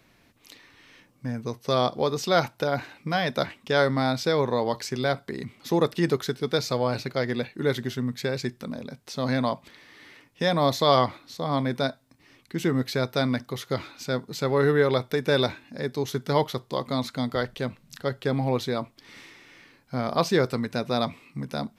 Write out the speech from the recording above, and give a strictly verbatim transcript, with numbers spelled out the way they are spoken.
Niin tota, voitaisiin lähteä näitä käymään seuraavaksi läpi. Suuret kiitokset jo tässä vaiheessa kaikille yleisökysymyksiä esittäneille. Että se on hienoa, hienoa saa, saa niitä kysymyksiä tänne, koska se, se voi hyvin olla, että itsellä ei tule sitten hoksattua kanskaan kaikkia, kaikkia mahdollisia ää, asioita, mitä täällä, mitä